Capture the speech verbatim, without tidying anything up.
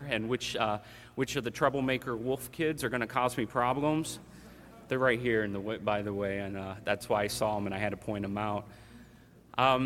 and which uh, which of the troublemaker wolf kids are going to cause me problems. They're right here, in the by the way, and uh, that's why I saw them and I had to point them out. Um,